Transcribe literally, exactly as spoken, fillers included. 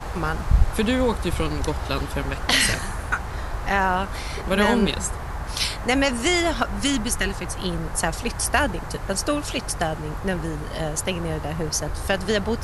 Man. För du åkte ju från Gotland för en vecka sedan. Ja. Var det men... ångest? Nej, men vi, vi beställde faktiskt in så här flyttstädning, typ en stor flyttstädning när vi eh, stängde ner det där huset. För att vi har bott